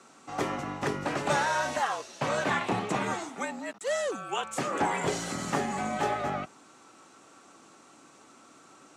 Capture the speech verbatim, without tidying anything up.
Find out what I can do when you do what you do.